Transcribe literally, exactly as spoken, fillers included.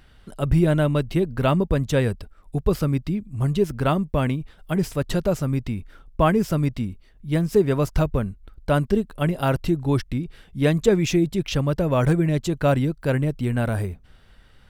अभियानामध्ये ग्रामपंचायत, उपसमिती म्हणजेच ग्राम पाणी आणि स्वच्छता समिती, पाणी समिती यांचे व्यवस्थापन, तांत्रिक आणि आर्थिक गोष्टी यांच्याविषयीची क्षमता वाढविण्याचे कार्य करण्यात येणार आहे.